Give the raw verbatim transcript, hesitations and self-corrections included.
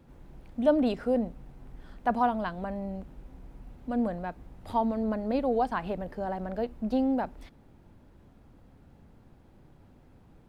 เริ่มดีขึ้นแต่พอหลังๆมันมันเหมือนแบบพอมันมันไม่รู้ว่าสาเหตุมันคืออะไรมันก็ยิ่งแบบ